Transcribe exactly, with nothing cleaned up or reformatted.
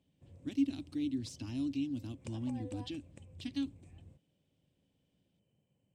Ready to upgrade your style game without blowing your budget? Check out